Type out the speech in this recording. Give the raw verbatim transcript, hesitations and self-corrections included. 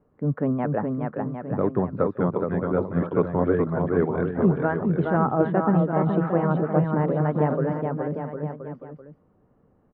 könnyebb lesz. Könnyebb lesz. De automatizációt nélkül is tudsz már végig menni jól. Így van, és a betanítási folyamatot is már nagyjából nagyjából.